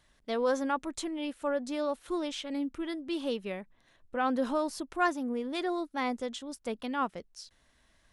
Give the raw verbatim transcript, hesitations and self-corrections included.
There was an opportunity for a deal of foolish and imprudent behavior, but on the whole surprisingly little advantage was taken of it.